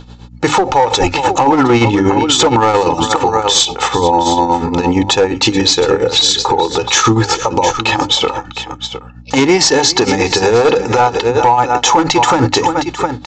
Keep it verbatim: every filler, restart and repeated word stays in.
Before parting, I will read you some relevant quotes from the new T V series called The Truth About Cancer. It is estimated that by twenty twenty,